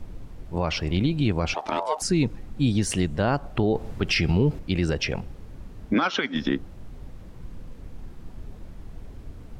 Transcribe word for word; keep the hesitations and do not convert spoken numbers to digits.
вашей религии, вашей традиции? И если да, то почему или зачем? Наших детей.